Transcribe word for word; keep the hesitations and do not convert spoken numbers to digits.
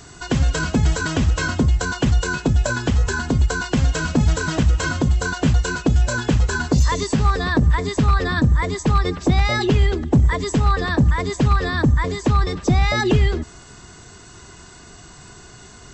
I just wanna, I just wanna tell you.